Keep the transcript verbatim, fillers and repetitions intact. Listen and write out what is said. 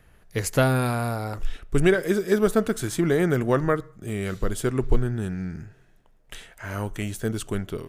Está... Pues mira, es, es bastante accesible, ¿eh? En el Walmart, eh, al parecer lo ponen en... Ah, ok, está en descuento.